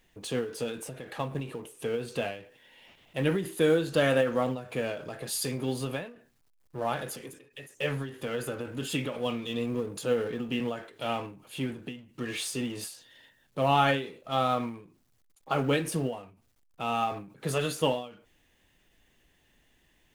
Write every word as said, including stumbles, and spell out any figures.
too. It's a, it's like a company called Thursday, and every Thursday they run like a like a singles event, right? It's it's, it's every Thursday. They've literally got one in England too. It'll be in like um a few of the big British cities. But I um I went to one um because I just thought